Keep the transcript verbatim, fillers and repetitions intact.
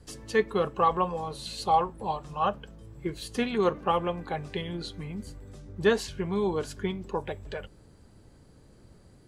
Check your problem was solved or not. If still your problem continues means just remove your screen protector.